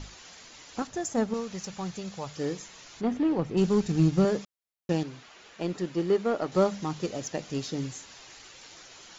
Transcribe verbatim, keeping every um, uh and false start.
After several disappointing quarters, Nestlé was able to revert the trend and to deliver above market expectations.